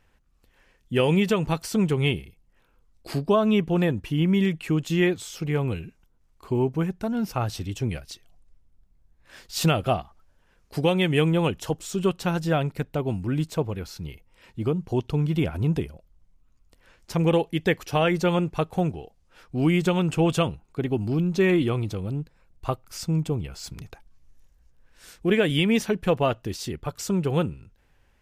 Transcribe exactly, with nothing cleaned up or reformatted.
영의정 박승종이 국왕이 보낸 비밀 교지의 수령을 거부했다는 사실이 중요하지요. 신하가 국왕의 명령을 접수조차 하지 않겠다고 물리쳐 버렸으니 이건 보통 일이 아닌데요. 참고로 이때 좌의정은 박홍구, 우의정은 조정, 그리고 문제의 영의정은 박승종이었습니다. 우리가 이미 살펴봤듯이 박승종은